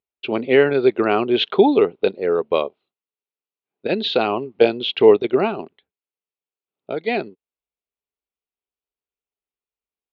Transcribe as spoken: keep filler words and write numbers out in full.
when air near the ground is cooler than air above. Then sound bends toward the ground. Again.